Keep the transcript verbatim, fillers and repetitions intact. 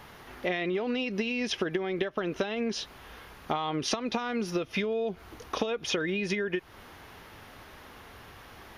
and you'll need these for doing different things. Um, sometimes the fuel clips are easier to